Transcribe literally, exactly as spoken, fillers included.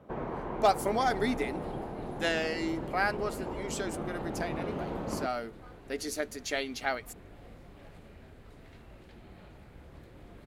But from what I'm reading, the plan was that the Usos were going to retain anyway. So they just had to change how it